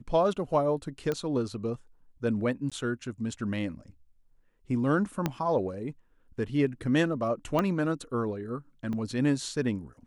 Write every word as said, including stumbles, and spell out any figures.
He paused a while to kiss Elizabeth, then went in search of Mister Manley. He learned from Holloway that he had come in about twenty minutes earlier and was in his sitting room.